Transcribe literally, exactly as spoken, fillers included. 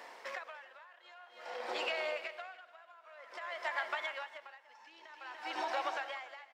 por el barrio y que, que todos lo podemos aprovechar esta campaña que va a ser para Cristina, para Firmo, que vamos a salir adelante.